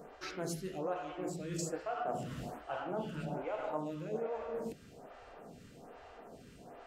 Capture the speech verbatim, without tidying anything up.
Пуштности Аллах имеет свою сифатов, однако я полагаю,